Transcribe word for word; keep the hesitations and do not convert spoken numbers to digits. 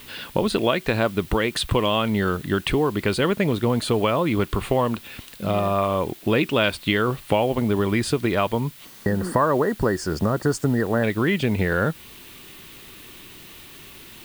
What was it like to have the brakes put on your, your tour? Because everything was going so well. You had performed uh, late last year following the release of the album in faraway places, not just in the Atlantic region here.